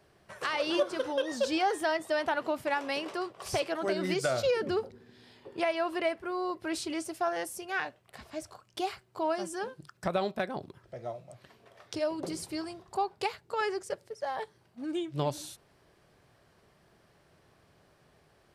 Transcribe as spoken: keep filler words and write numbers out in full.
Aí, tipo, uns dias antes de eu entrar no confinamento, sei que eu não Foi tenho lida. vestido. E aí eu virei pro, pro estilista e falei assim, ah, faz qualquer coisa. Cada um pega uma. Pega uma. Que eu desfilo em qualquer coisa que você fizer. Nossa.